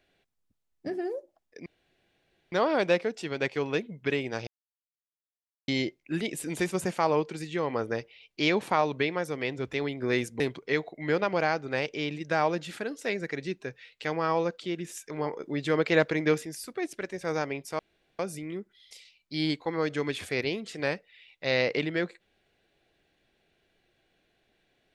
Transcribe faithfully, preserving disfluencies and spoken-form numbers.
Uhum. Não é uma ideia que eu tive, é uma ideia que eu lembrei, na E, li- não sei se você fala outros idiomas, né? Eu falo bem mais ou menos, eu tenho um inglês. Por exemplo, eu, o meu namorado, né? Ele dá aula de francês, acredita? Que é uma aula que ele, uma, o idioma que ele aprendeu assim super despretensiosamente so- sozinho. E como é um idioma diferente, né? É, ele meio que